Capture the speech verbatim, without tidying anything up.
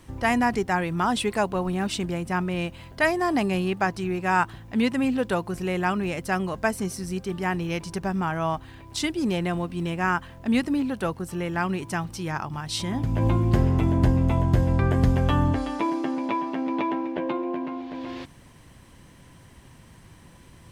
တိုင်းသားဒေသတွေမှာရွေးကောက်ပွဲဝင်ရောက်ရှင်ပြိုင်ကြမဲ့တိုင်းသားနိုင်ငံရေးပါတီတွေကအမျိုးသမီးလွှတ်တော်ကိုယ်စားလှယ်လောင်းတွေရဲ့အကြောင်းကိုအပတ်စဉ်စူးစီးတင်ပြနေတဲ့ဒီတစ်ပတ်မှာတော့ချင်းပြည်နယ်နဲ့မွန်ပြည်နယ်ကအမျိုးသမီးလွှတ်တော်ကိုယ်စားလှယ်လောင်းတွေအကြောင်းကြည့်ရအောင်ပါရှင်